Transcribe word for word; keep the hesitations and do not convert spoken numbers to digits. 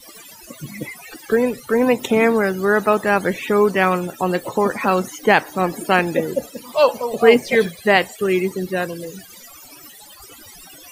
Bring, bring the cameras. We're about to have a showdown on the courthouse steps on Sunday. Oh, oh, Place oh. your bets, ladies and gentlemen.